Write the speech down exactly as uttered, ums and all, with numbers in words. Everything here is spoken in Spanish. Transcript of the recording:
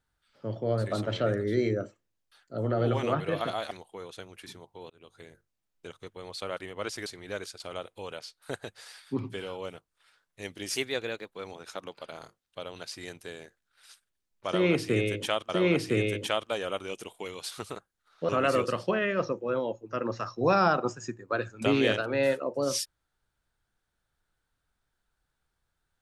Son juegos de Sí, son muy pantalla lindos. divididas. ¿Alguna vez Uh, lo bueno, jugaste pero hay, ese? hay muchísimos juegos, hay muchísimos juegos de los que, de los que podemos hablar. Y me parece que similares es hablar horas. Pero bueno, en principio creo que podemos dejarlo para, para una siguiente, para una Sí, siguiente sí, charla, para una sí, siguiente sí. charla y hablar de otros juegos. Podemos Muy hablar de otros viciosos. juegos o podemos juntarnos a jugar, no sé si te parece un día También. también, o podemos